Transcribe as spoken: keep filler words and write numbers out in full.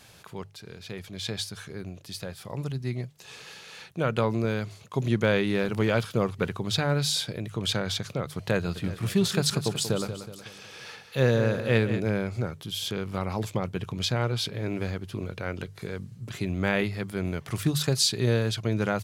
Ik word uh, zevenenzestig en het is tijd voor andere dingen. Nou, dan uh, kom je bij, uh, dan word je uitgenodigd bij de commissaris. En die commissaris zegt, nou, het wordt tijd dat u een profielschets gaat opstellen. Uh, en uh, nou, dus uh, we waren half maart bij de commissaris. En we hebben toen uiteindelijk uh, begin mei hebben we een uh, profielschets uh, zeg maar in de raad